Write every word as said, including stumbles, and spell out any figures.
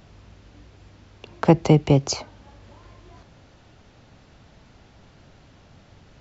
кт пять